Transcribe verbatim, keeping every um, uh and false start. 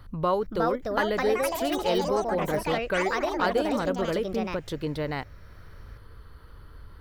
Bow தோள் அல்லது string elbow போன்ற சொற்கள் அதே மரபுகளைப் பின்பற்றுகின்றன.